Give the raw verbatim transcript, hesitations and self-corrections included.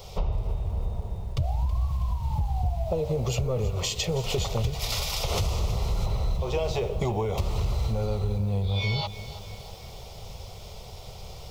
아니, 그게 무슨 말이야? 뭐 시체가 없어지다니? 어진아 씨, 이거 뭐예요? 내가 그랬냐 이 말이야?